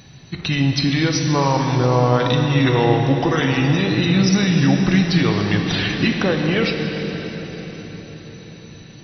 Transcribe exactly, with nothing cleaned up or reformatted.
Таки интересно и в Украине, и за ее пределами. И, конечно...